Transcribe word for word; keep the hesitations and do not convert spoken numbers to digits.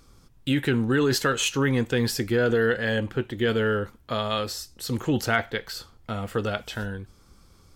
you can really start stringing things together and put together uh, some cool tactics uh, for that turn.